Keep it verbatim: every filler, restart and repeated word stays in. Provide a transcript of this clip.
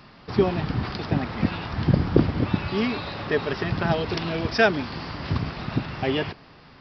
Están aquí. Y te presentas a otro nuevo examen. Allá